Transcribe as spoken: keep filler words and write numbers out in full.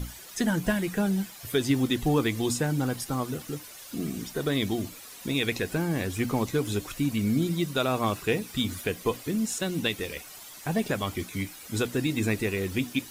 Tu sais, dans le temps à l'école, là, vous faisiez vos dépôts avec vos scènes dans la petite enveloppe. Là. Hum, c'était bien beau. Mais avec le temps, à ce compte-là vous a coûté des milliers de dollars en frais, puis vous ne faites pas une scène d'intérêt. Avec la banque Q, vous obtenez des intérêts élevés et